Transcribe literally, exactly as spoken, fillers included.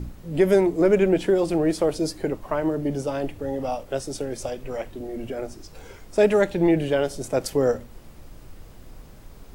Given limited materials and resources, could a primer be designed to bring about necessary site-directed mutagenesis? Site-directed mutagenesis, that's where